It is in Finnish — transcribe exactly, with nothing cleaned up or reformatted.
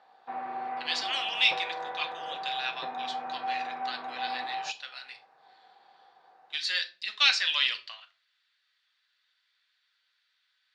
Ja me sanon monikin, että kuka kuuntelee, vaikka olisi kaveri tai kuin läheinen ystävä, niin kyllä se jokaisella on jotain.